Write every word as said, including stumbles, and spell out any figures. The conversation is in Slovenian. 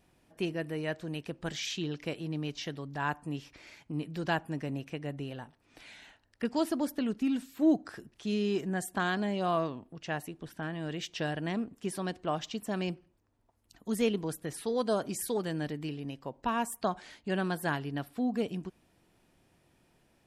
tega dajati v neke pršilke in imeti še dodatnih, dodatnega nekega dela. Kako se boste lotili fug, ki nastanejo, včasih postanejo res črne, ki so med ploščicami? Vzeli boste sodo, iz sode naredili neko pasto, jo namazali na fuge in